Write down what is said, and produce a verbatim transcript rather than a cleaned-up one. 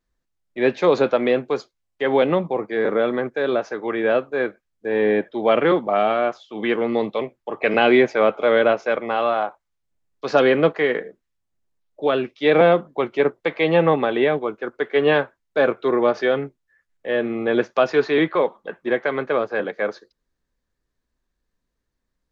Y de hecho, o sea, también, pues, qué bueno, porque realmente la seguridad de, de tu barrio va a subir un montón, porque nadie se va a atrever a hacer nada, pues sabiendo que cualquier, cualquier pequeña anomalía o cualquier pequeña perturbación en el espacio cívico directamente va a ser el ejército.